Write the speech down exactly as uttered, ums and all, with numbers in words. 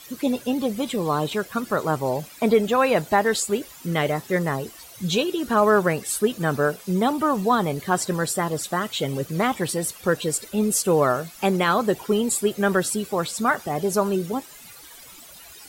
who can individualize your comfort level and enjoy a better sleep night after night. J D Power ranks Sleep Number number one in customer satisfaction with mattresses purchased in-store. And now the Queen Sleep Number C four Smart Bed is only one...